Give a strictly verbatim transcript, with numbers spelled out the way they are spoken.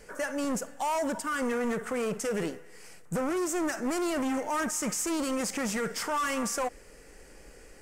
That means all the time you're in your creativity. The reason that many of you aren't succeeding is because you're trying so